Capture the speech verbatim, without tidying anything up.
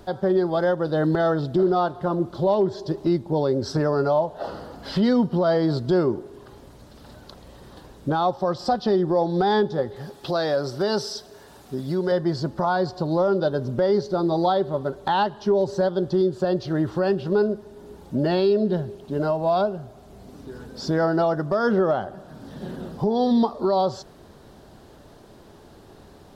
opinion, whatever their merits, do not come close to equaling Cyrano. Few plays do. Now, for such a romantic play as this, you may be surprised to learn that it's based on the life of an actual seventeenth century Frenchman named, do you know what? Cyrano de Bergerac, whom Ross